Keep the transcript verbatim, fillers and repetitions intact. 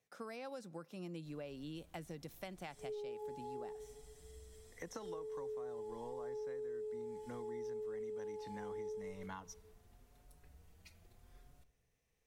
Correa was working in the U A E as a defense attaché for the U S. It's a low-profile role. I say there'd be no reason for anybody to know his name outside.